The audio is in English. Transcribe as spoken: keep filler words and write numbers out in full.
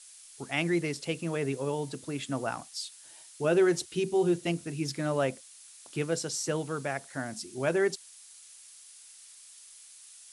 We're angry that he's taking away the oil depletion allowance. Whether it's people who think that he's going to like give us a silver-backed currency, whether it's